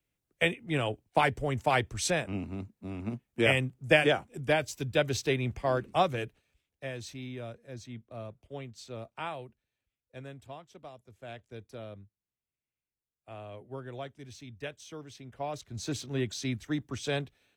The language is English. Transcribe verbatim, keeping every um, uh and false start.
and you know, five point five percent. Mm-hmm, mm-hmm. Yeah. And that yeah. that's the devastating part of it, as he uh, as he uh, points uh, out, and then talks about the fact that um, uh, we're likely to see debt servicing costs consistently exceed three percent